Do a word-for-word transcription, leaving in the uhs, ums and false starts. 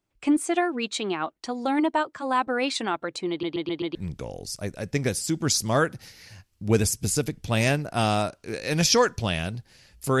consider reaching out to learn about collaboration opportunities. Goals. I, I think that's super smart with a specific plan uh, and a short plan. For